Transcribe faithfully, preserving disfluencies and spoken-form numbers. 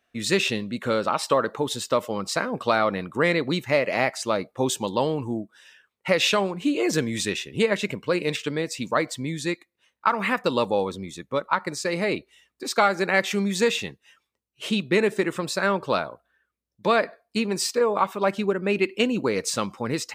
musician because I started posting stuff on SoundCloud. And granted, we've had acts like Post Malone who has shown he is a musician. He actually can play instruments. He writes music. I don't have to love all his music, but I can say, hey, this guy's an actual musician. He benefited from SoundCloud. But even still, I feel like he would have made it anyway at some point. His